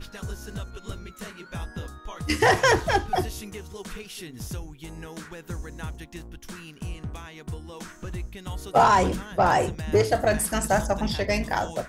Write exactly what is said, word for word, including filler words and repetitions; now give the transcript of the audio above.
Now listen up and let me tell you about the part. Position gives location, so you know whether an object is between, in, by or below, but it can also vai, vai, deixa pra descansar só quando chegar em casa.